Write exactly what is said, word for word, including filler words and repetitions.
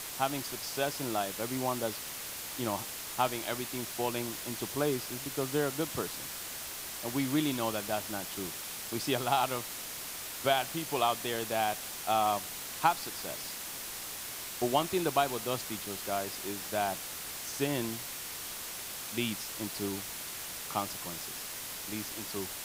having success in life, everyone that's, you know, having everything falling into place is because they're a good person. And we really know that that's not true. We see a lot of bad people out there that uh, have success. But one thing the Bible does teach us, guys, is that sin leads into consequences, leads into